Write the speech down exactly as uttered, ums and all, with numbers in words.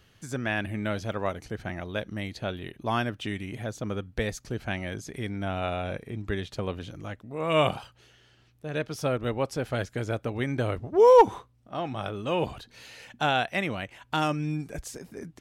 This is a man who knows how to write a cliffhanger, let me tell you. Line of Duty has some of the best cliffhangers in uh, in British television. Like, whoa, that episode where What's-Her-Face goes out the window. Woo! Oh, my Lord. Uh, anyway, um, that's,